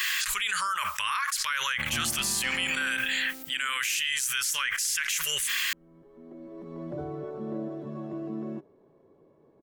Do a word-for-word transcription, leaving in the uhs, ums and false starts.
putting her in a box by, like, just assuming that, you know, she's this, like, sexual f-